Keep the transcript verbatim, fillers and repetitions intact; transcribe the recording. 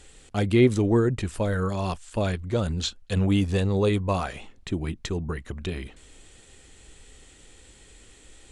I gave the word to fire off five guns, and we then lay by to wait till break of day.